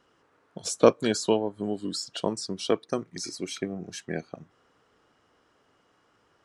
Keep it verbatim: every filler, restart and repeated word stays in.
"Ostatnie słowa wymówił syczącym szeptem i ze złośliwym uśmiechem."